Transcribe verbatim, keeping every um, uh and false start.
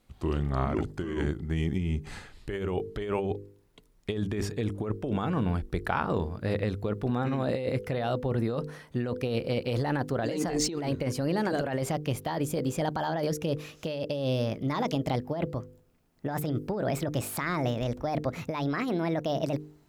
estuve en arte, y, y, pero, pero el, des, el cuerpo humano no es pecado. El cuerpo humano es, es creado por Dios, lo que es la naturaleza, la intención, la intención y la naturaleza que está. Dice, dice la palabra de Dios que, que eh, nada que entra al cuerpo lo hace impuro, es lo que sale del cuerpo. La imagen no es lo que es del